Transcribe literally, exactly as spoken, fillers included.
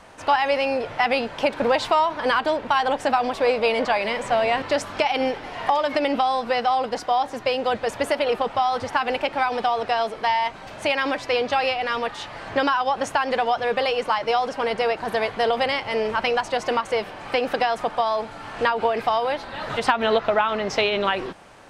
It's got everything every kid could wish for, an adult, by the looks of how much we've been enjoying it. So yeah, just getting all of them involved with all of the sports has been good, but specifically football, just having a kick around with all the girls up there, seeing how much they enjoy it and how much, no matter what the standard or what their ability is like, they all just want to do it because they're, they're loving it, and I think that's just a massive thing for girls football now going forward. Just having a look around and seeing like